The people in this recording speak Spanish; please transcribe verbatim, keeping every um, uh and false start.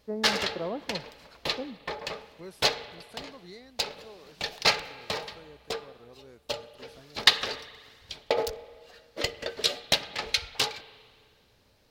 ¿Qué hay en tu trabajo? ¿Sí? Pues me está yendo bien. De hecho, es que ya tengo alrededor de tres años.